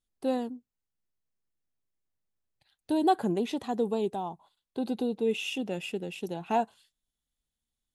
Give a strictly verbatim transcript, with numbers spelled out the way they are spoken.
对。对，那肯定是它的味道。对对对对，是的是的是的，还有